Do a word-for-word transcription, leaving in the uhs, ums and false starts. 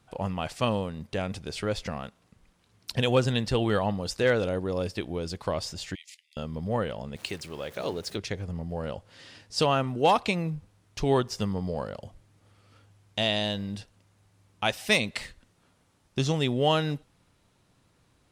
on my phone down to this restaurant. And it wasn't until we were almost there that I realized it was across the street from the memorial. And the kids were like, oh, let's go check out the memorial. So I'm walking towards the memorial. And I think there's only one